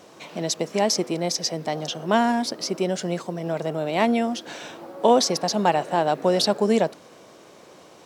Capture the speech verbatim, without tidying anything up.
En especial si tienes sesenta años o más, si tienes un hijo menor de nueve años o si estás embarazada, puedes acudir a tu